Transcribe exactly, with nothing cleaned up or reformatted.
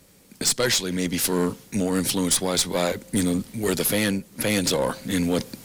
especially maybe for more influence-wise by, you know, where the fan fans are and what